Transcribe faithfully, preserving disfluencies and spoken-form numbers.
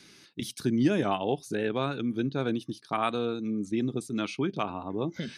Ich trainiere ja auch selber im Winter, wenn ich nicht gerade einen Sehnenriss in der Schulter habe. Hm.